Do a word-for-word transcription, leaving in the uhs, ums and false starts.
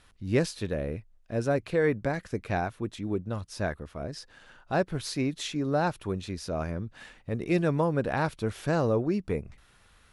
Yesterday, as I carried back the calf which you would not sacrifice, I perceived she laughed when she saw him, and in a moment after fell a-weeping.